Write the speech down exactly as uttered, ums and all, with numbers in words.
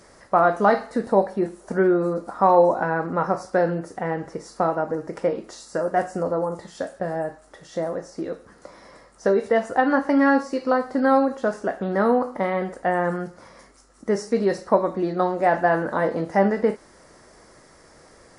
But I'd like to talk you through how um, my husband and his father built the cage. So that's another one to, sh uh, to share with you. So if there's anything else you'd like to know, just let me know. And um, this video is probably longer than I intended it.